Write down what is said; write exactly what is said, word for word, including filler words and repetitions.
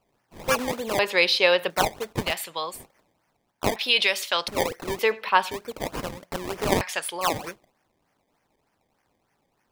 Signal to noise ratio is above fifty decibels. I P address filter, user password protection, and user access log.